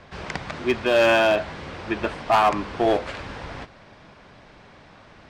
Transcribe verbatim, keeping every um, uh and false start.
with the with the um, pork.